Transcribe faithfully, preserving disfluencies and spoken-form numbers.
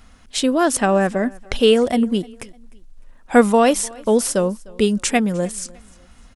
She was, however, pale and weak, her voice also being tremulous.